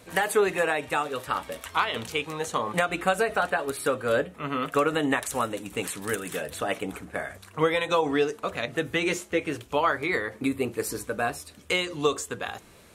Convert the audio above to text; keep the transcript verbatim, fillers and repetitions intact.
That's really good. I doubt you'll top it. I am taking this home. Now, because I thought that was so good, mm-hmm. go to the next one that you think's really good so I can compare it. We're gonna go really, okay. The biggest, thickest bar here. You think this is the best? It looks the best.